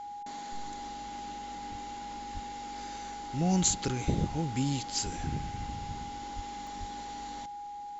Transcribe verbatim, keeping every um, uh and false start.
монстры убийцы